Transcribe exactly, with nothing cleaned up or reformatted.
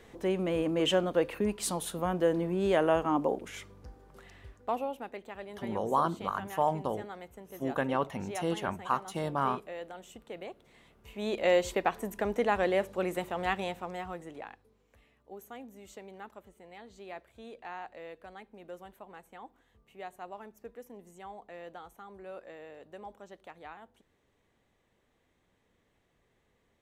Mes, mes jeunes recrues qui sont souvent de nuit à leur embauche. 銅鑼灣蘭芳道附近有停車場泊車嗎？ Puis, euh, je fais partie du comité de la relève pour les infirmières et infirmières auxiliaires. Au sein du cheminement professionnel, j'ai appris à euh, connaître mes besoins de formation, puis à savoir un petit peu plus une vision euh, d'ensemble euh, de mon projet de carrière. Puis